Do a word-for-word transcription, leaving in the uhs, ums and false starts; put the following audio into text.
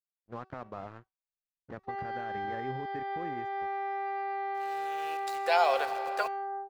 não acabar. E a pancadaria. Aí o roteiro foi esse, pô. Que da hora. Então,